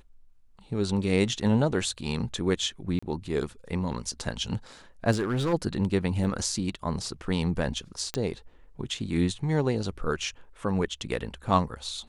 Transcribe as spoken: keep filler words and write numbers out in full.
He was engaged in another scheme to which we will give a moment's attention, as it resulted in giving him a seat on the Supreme Bench of the state, which he used merely as a perch from which to get into Congress.